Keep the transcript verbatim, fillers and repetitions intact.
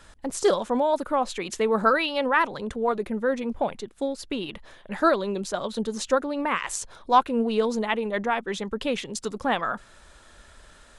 And still, from all the cross streets, they were hurrying and rattling toward the converging point at full speed, and hurling themselves into the struggling mass, locking wheels and adding their drivers' imprecations to the clamor.